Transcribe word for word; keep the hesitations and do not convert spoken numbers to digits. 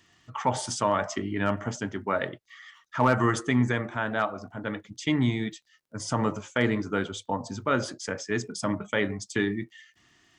across society in an unprecedented way. However, as things then panned out, as the pandemic continued, and some of the failings of those responses, as well as successes, but some of the failings too,